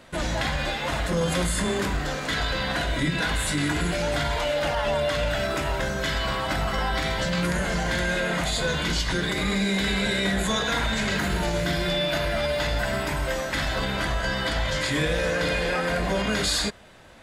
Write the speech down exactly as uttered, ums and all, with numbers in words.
Chiamo